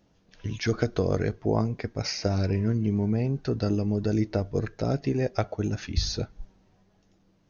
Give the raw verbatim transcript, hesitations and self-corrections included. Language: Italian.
Il giocatore può anche passare in ogni momento dalla modalità portatile a quella fissa.